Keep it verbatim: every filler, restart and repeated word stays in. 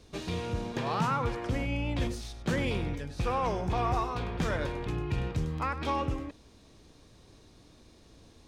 Well, I was clean and streamed and so hard pressed. I called the